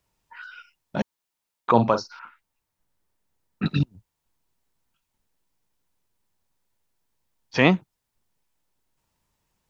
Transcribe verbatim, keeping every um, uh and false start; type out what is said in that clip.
Ay, compas. ¿Sí?